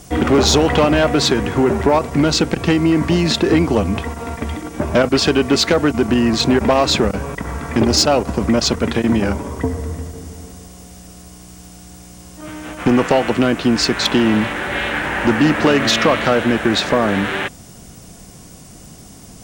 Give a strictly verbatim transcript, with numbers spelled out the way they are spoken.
It was Zoltan Abbasid who had brought the Mesopotamian bees to England. Abbasid had discovered the bees near Basra, in the south of Mesopotamia. In the fall of nineteen sixteen, the bee plague struck Hivemaker's farm.